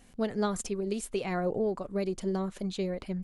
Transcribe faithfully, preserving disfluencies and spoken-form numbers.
When at last he released the arrow, all got ready to laugh and jeer at him.